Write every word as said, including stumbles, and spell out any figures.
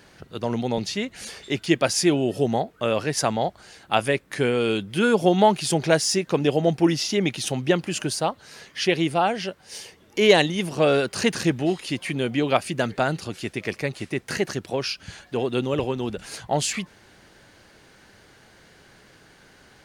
dans le monde entier et qui est passé au roman euh, récemment avec euh, deux romans qui sont classés comme des romans policiers mais qui sont bien plus que ça, Chez Rivage, et un livre euh, très très beau qui est une biographie d'un peintre qui était quelqu'un qui était très très proche de, de Noël Renaud. Ensuite,